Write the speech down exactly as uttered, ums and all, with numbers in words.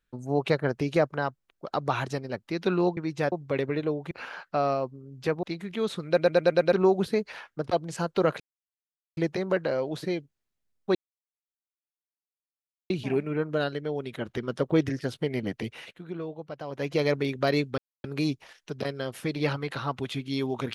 वो क्या करती है कि अपने आप अब बाहर जाने लगती है, तो लोग भी जाते बड़े बड़े लोगों की अ, जब वो क्योंकि वो सुंदर डर डर डर डर लोग उसे मतलब अपने साथ तो रख लेते हैं, बट उसे कोई हीरोइन वीरोइन बनाने में वो नहीं करते, मतलब कोई दिलचस्पी नहीं लेते, क्योंकि लोगों को पता होता है कि अगर भाई एक बार ये बन गई तो देन फिर ये हमें कहाँ पूछेगी, ये वो